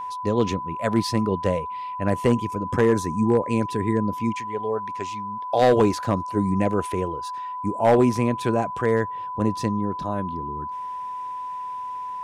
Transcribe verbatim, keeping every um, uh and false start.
diligently every single day. And I thank you for the prayers that you will answer here in the future, dear Lord, because you always come through. You never fail us. You always answer that prayer when it's in your time, dear Lord.